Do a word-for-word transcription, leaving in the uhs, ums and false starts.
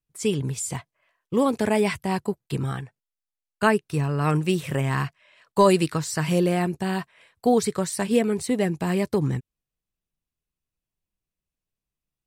silmissä. Luonto räjähtää kukkimaan. Kaikkialla on vihreää, koivikossa heleämpää, kuusikossa hieman syvempää ja tummempaa.